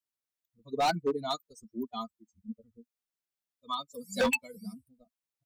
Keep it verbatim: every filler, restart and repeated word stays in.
भगवान भोलेनाथ का सपोर्ट आपके जीवन पर हो, तमाम समस्याओं का निदान होगा,